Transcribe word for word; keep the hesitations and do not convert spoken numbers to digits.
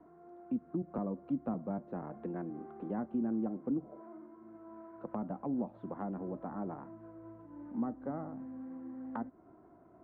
itu kalau kita baca dengan keyakinan yang penuh kepada Allah Subhanahu wa Ta'ala, maka